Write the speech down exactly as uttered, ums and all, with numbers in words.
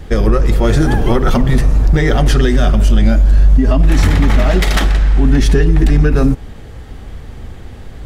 Ja, oder? Ich weiß nicht, haben die, nee, haben schon länger, haben schon länger. Die haben das so geteilt und das stellen wir dem dann